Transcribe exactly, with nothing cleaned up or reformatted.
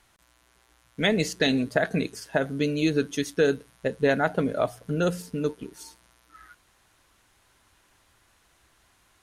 Many staining techniques have been used to study the anatomy of a nerve nucleus.